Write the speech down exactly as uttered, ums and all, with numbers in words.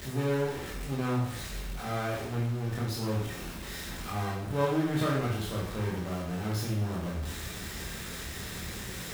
Well, you know, uh, when, when it comes to like, um, well, we were talking about just like player development. I was thinking more of like